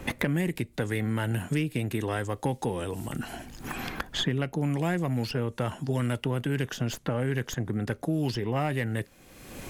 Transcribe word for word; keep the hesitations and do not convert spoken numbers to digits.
ehkä merkittävimmän viikinkilaivakokoelman. Sillä kun laivamuseota vuonna tuhatyhdeksänsataayhdeksänkymmentäkuusi laajennettiin